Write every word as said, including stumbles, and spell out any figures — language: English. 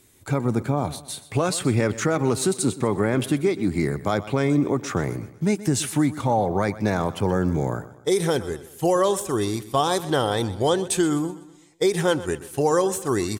cover the costs. Plus, we have travel assistance programs to get you here by plane or train. Make this free call right now to learn more. eight hundred, four oh three, five nine one two. eight hundred, four oh three,